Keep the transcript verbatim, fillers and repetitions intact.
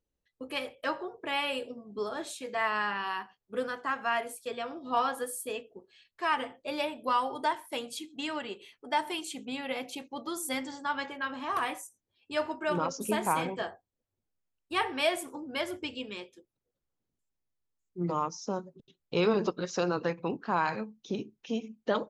Porque eu comprei um blush da Bruna Tavares, que ele é um rosa seco. Cara, ele é igual o da Fenty Beauty. O da Fenty Beauty é tipo duzentos e noventa e nove reais. E eu comprei o meu por Nossa, que caro. sessenta. E é mesmo, o mesmo pigmento. Nossa, eu, eu tô pressionando até com caro. Que, que tão